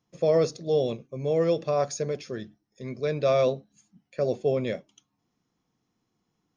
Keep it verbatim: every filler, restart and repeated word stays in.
Forest Lawn Memorial Park Cemetery in Glendale, California.